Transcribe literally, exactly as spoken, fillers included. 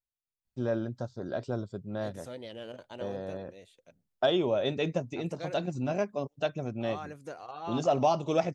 الأكلة اللي انت في الاكله اللي في انت دماغك. ثواني يعني، انا انا وانت آه... ماشي. ايوه، انت انت بت... انت تحط افتكر. اكله في دماغك وانا بحط اكله في اه دماغي، نفضل اه ونسال بعض اه كل واحد